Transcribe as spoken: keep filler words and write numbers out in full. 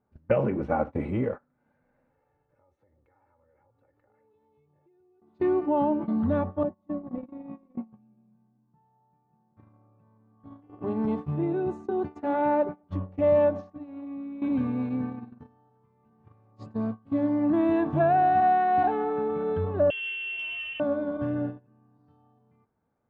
Belly was out to here. You want not what you need. When you feel so tired that you can't sleep, stuck in reverse.